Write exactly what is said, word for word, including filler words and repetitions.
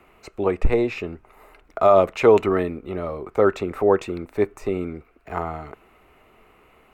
exploitation of children, you know, thirteen, fourteen, fifteen, uh,